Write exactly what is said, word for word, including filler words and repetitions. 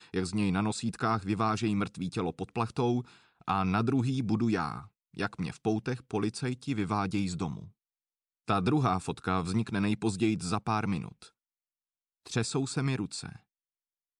jak z něj na nosítkách vyvážejí mrtvý tělo pod plachtou, a na druhý budu já, jak mě v poutech policajti vyvádějí z domu. Ta druhá fotka vznikne nejpozději za pár minut. Třesou se mi ruce.